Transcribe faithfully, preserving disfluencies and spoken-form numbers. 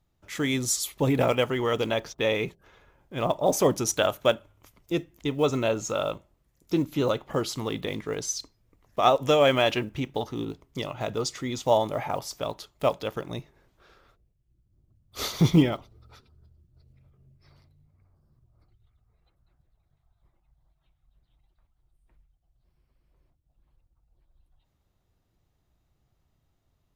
trees splayed out everywhere the next day, and all, all sorts of stuff. But it it wasn't as uh, didn't feel like personally dangerous. But, though I imagine people who you know had those trees fall on their house felt felt differently. Yeah.